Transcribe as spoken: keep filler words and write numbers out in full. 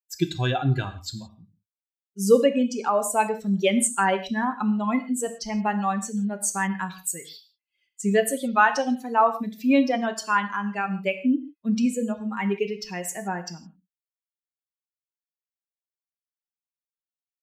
getreue Angaben zu machen. So beginnt die Aussage von Jens Aigner am neunten September neunzehnhundertzweiundachtzig. Sie wird sich im weiteren Verlauf mit vielen der neutralen Angaben decken und diese noch um einige Details erweitern.